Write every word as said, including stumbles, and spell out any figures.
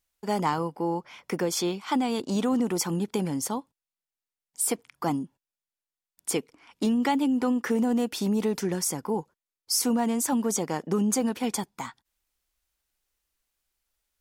가 나오고 그것이 하나의 이론으로 정립되면서 습관, 즉 인간 행동 근원의 비밀을 둘러싸고 수많은 선구자가 논쟁을 펼쳤다.